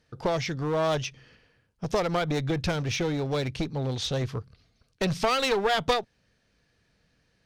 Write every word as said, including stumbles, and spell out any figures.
across your garage, I thought it might be a good time to show you a way to keep them a little safer. And finally, to wrap up,